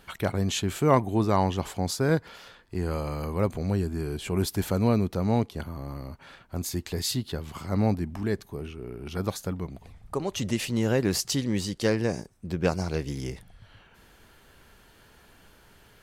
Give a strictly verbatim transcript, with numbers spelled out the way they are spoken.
Karlen Schaeffer, un gros arrangeur français. Et euh, voilà, pour moi, il y a des, sur le Stéphanois notamment, qui est un, un de ses classiques, il y a vraiment des boulettes, quoi. Je, j'adore cet album, quoi. Comment tu définirais le style musical de Bernard Lavilliers ?